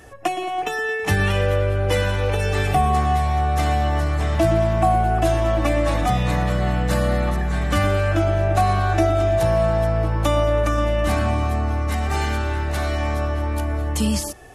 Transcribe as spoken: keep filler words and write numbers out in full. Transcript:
These